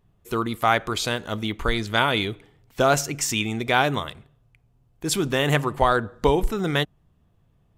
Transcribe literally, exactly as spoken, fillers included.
thirty-five percent of the appraised value, thus exceeding the guideline. This would then have required both of the mentioned